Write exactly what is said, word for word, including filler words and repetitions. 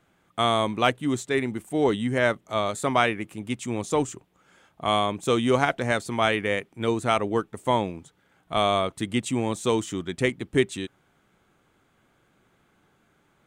Um, like you were stating before, you have uh, somebody that can get you on social. Um, so you'll have to have somebody that knows how to work the phones uh, to get you on social, to take the picture.